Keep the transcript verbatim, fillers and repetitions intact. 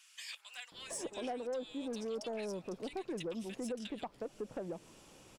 On a le droit aussi de, on a le droit aussi de jouer autant on peut. C'est pour ça que les hommes, donc égalité parfaite, c'est très bien.